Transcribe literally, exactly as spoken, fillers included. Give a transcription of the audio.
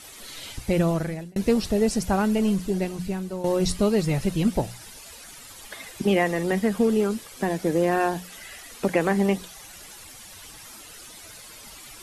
Pero realmente ustedes estaban denunciando esto desde hace tiempo. Mira, en el mes de junio, para que veas, porque además en esto